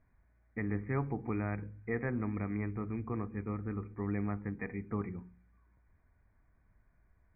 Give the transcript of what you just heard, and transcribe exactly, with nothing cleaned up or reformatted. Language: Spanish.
El deseo popular era el nombramiento de un conocedor de los problemas del territorio.